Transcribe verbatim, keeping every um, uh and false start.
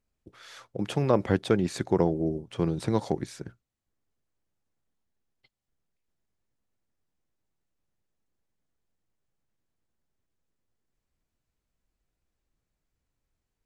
엄청난 발전이 있을 거라고 저는 생각하고 있어요.